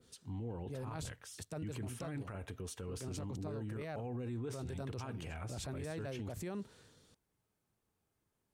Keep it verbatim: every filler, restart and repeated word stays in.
moral topics. You can find Practical Stoicism where you're already listening to podcasts by searching